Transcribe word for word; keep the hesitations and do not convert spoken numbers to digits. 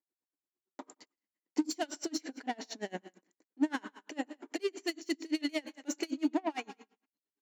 Ты чё, сучка крашеная? На, тридцать четыре лет, последний бой!